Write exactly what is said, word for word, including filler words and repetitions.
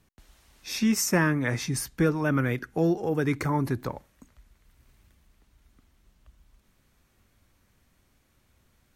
She sang as she spilled lemonade all over the countertop.